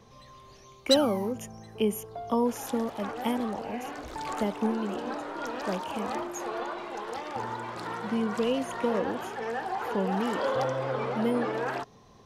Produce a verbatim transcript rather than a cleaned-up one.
Goat is also an animal that ruminate like cats. We raise goats for meat, milk,